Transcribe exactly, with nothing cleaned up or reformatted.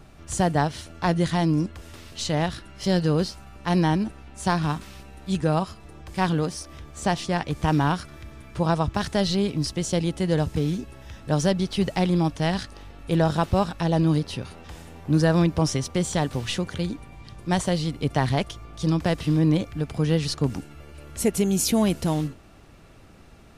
Sadaf, Adriani, Cher, Firdoz, Hanan, Sarah, Igor, Carlos, Safia et Tamar pour avoir partagé une spécialité de leur pays, leurs habitudes alimentaires et leur rapport à la nourriture. Nous avons une pensée spéciale pour Chokri, Massajid et Tarek qui n'ont pas pu mener le projet jusqu'au bout. Cette émission est en